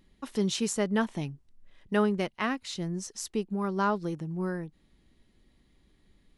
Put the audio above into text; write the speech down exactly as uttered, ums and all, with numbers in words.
Often she said nothing, knowing that actions speak more loudly than words.